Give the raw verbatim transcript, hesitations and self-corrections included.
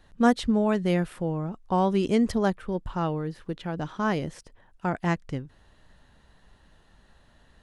Much more, therefore, all the intellectual powers which are the highest are active.